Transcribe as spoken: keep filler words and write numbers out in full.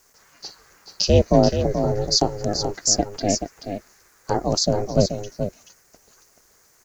Keyboard or software or cassette tape are also included.